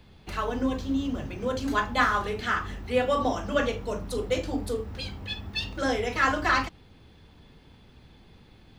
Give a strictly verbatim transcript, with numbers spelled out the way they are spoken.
เขาว่านวดที่นี่เหมือนเป็นนวดที่วัดดาวเลยค่ะเรียกว่าหมอนวดยังกดจุดได้ถูกจุดปิ๊บปิ๊บปิ๊บเลยนะคะลูกค้า